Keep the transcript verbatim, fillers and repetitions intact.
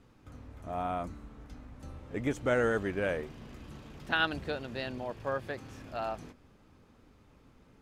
Uh, it gets better every day. Timing couldn't have been more perfect. Uh,